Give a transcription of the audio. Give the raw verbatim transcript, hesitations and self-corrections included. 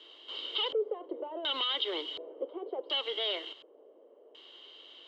Help yourself to butter or margarine. The ketchup's over there.